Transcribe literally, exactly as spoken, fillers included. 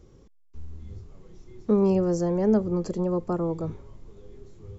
нива замена внутреннего порога